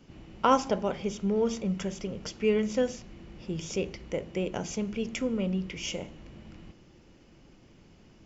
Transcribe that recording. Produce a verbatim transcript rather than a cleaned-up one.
Asked about his most interesting experiences, he said that there are simply too many to share.